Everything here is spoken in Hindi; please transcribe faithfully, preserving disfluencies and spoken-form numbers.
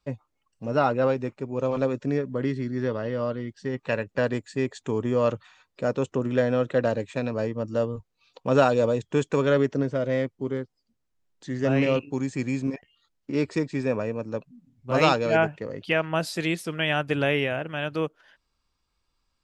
मजा आ गया भाई देख के पूरा, मतलब इतनी बड़ी सीरीज है भाई, और एक से एक कैरेक्टर, एक से एक स्टोरी, और क्या तो स्टोरी लाइन है और क्या डायरेक्शन है भाई, मतलब मजा आ गया भाई। ट्विस्ट वगैरह भी इतने सारे हैं पूरे सीजन में और भाई पूरी सीरीज में, एक से एक चीजें भाई, मतलब मजा भाई आ गया भाई क्या देख के भाई। क्या मस्त सीरीज तुमने याद दिलाई यार। मैंने तो